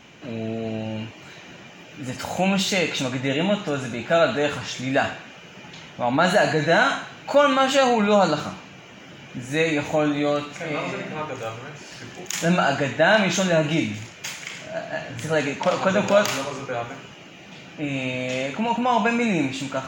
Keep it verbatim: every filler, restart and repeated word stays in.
הוא... זה תחום שכשמגדירים אותו זה בעיקר על דרך השלילה. כלומר, מה זה אגדה? כל מה שהוא לא הלכה. זה יכול להיות... כן, מה זה נקרא אגדה? זה מה, אגדה מלשון להגיד. צריך להגיד, קודם כל... למה זה בעבר? כמו הרבה מילים, משום כך.